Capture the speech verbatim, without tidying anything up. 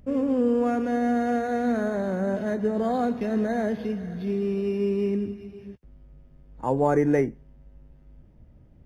وما أدراك ما سجين. அவ்வாறில்லை,